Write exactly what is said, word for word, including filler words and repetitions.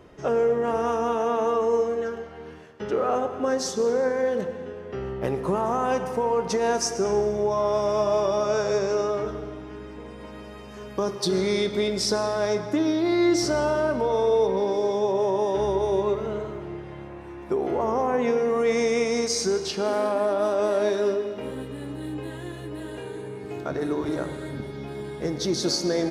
around, dropped my sword and cried for just a while. But deep inside this armor, the warrior is a child. Hallelujah. In Jesus' name.